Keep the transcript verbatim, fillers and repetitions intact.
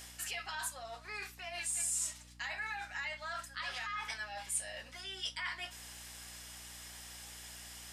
Kim Possible. Rufus. I remember. I loved the I rap had, from the episode. They uh, they.